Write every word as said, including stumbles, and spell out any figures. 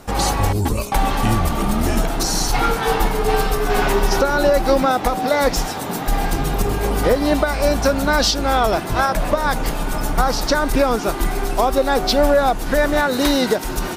Spora in the mix. Stanley Aguma perplexed. Enyimba International are back as champions of the Nigeria Premier League.